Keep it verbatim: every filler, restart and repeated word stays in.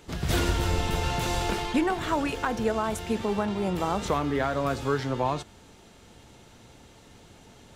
You know how we idealize people when we're in love? So I'm the idolized version of Oz?